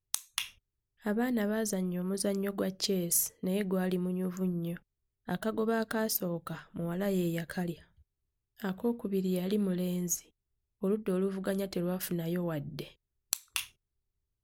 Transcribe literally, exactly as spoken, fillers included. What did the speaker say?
Abaana baazannya omuzannyo gwa chess naye gwali munyuvu nnyo. Akagoba akaasooka muwala ye yakalya. Akookubiri yali mulenzi. Oludda oluvuganya terwafunayo wadde.